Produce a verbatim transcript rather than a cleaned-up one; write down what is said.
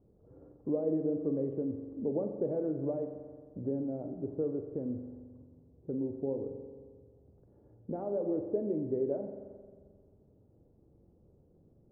variety of information. But once the header is right, then uh, the service can, can move forward. Now that we're sending data,